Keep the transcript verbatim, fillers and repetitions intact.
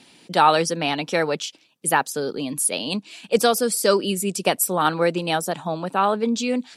dollars a manicure, which is absolutely insane. It's also so easy to get salon-worthy nails at home with Olive and June.